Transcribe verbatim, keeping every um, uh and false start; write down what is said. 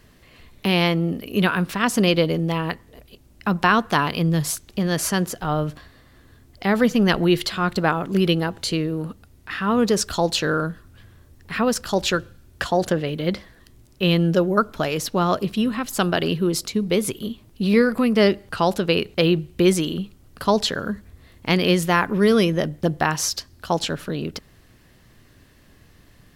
And, you know, I'm fascinated in that, about that in the, in the sense of everything that we've talked about leading up to how does culture, how is culture cultivated in the workplace? Well, if you have somebody who is too busy, you're going to cultivate a busy culture. And is that really the, the best culture for you to